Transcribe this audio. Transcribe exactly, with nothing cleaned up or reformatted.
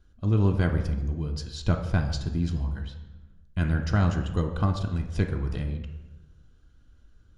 A little of everything in the woods is stuck fast to these loggers, and their trousers grow constantly thicker with age.